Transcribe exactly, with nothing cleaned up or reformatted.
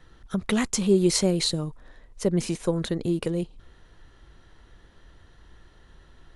"I'm glad to hear you say so," said Missus Thornton eagerly.